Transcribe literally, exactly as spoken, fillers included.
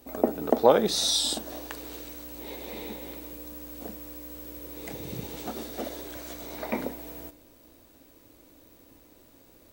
Put it into place.